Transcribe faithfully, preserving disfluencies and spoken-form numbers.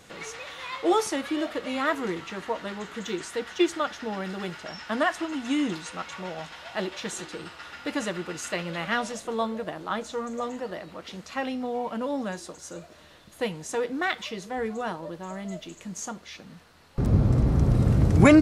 Also, if you look at the average of what they will produce, they produce much more in the winter, and that's when we use much more electricity, because everybody's staying in their houses for longer, their lights are on longer, they're watching telly more, and all those sorts of things. So it matches very well with our energy consumption. Wind